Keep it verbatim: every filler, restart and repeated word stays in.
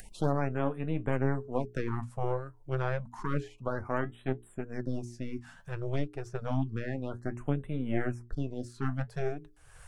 Shall I know any better what they are for, when I am crushed by hardships in idiocy, and weak as an old man after twenty years' penal servitude?